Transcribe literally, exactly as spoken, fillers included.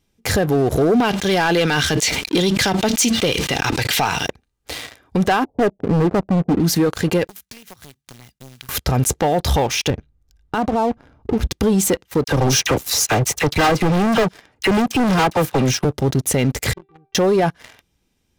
die Rohmaterialien machen, ihre Kapazitäten heruntergefahren. Und das hat negative Auswirkungen auf die Lieferketten und auf die Transportkosten. Aber auch auf die Preise der Rohstoffe, sagt der Claudio Münder, der Mitinhaber vom Schuhproduzent Joya.